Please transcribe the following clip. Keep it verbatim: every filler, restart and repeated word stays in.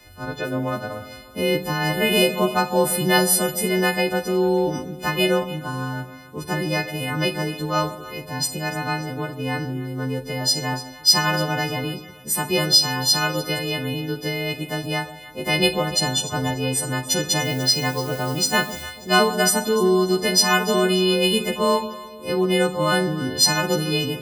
Eta errege kopako final zortzirenak aipatu eta gero, urtarriak hamaika ditu gaur, eta astigarragan eguerdian eman diote hasiera Sagardo garaiari, Zapian Sagardotegian egin dute ekitaldia, eta Eneko Atxa sukaldaria izan da txotxaren hasierako protagonista. Gaur gastatu duten sagardo hori egiteko, egunerokoan sagardogile